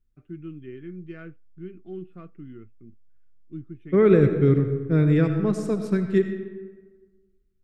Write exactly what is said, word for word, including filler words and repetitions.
uyudun diyelim. Diğer gün on saat uyuyorsun. Uyku şekli. Öyle yapıyorum. Yani yapmazsam sanki